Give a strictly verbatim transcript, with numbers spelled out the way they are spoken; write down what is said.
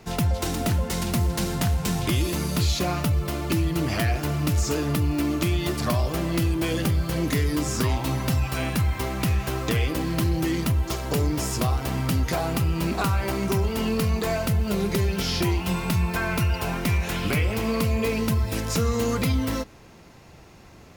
Ich hab im Herzen die Träume gesehen, denn mit uns zwei kann ein Wunder geschehen. Wenn ich zu dir